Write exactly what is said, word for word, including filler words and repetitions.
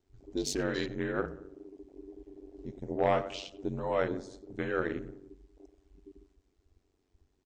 this area here, you can watch the noise vary